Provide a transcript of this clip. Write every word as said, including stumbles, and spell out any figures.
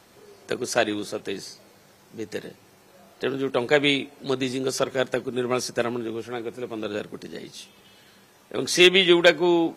ताकू सारू सतैश भितर तेणु जो टंका भी मोदी जी सरकार निर्मला सीतारमण जो घोषणा करते पंद्रह हजार कोटी जाइए सी भी जोटा को